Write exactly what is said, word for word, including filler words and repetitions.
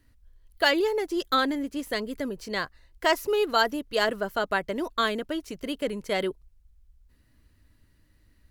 కల్యాణజీ ఆనందజీ సంగీతమిచ్చిన కస్మే వాదే ప్యార్ వఫా పాటను ఆయనపై చిత్రీకరించారు.